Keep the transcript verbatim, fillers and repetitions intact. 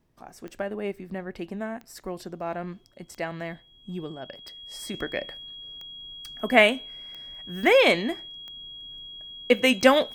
class, which by the way, if you've never taken that, scroll to the bottom. It's down there. You will love it. Super good. Okay. Then if they don't